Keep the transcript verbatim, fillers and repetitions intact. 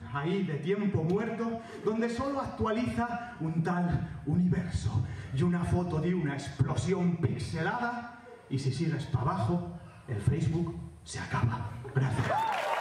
Ahí de tiempo muerto, donde solo actualiza un tal universo y una foto de una explosión pixelada, y si sigues para abajo, el Facebook se acaba. Gracias.